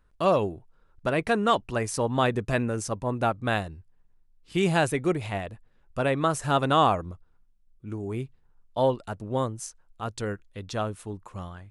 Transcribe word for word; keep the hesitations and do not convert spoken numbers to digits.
Oh, but I cannot place all my dependence upon that man. He has a good head, but I must have an arm." Louis, all at once, uttered a joyful cry.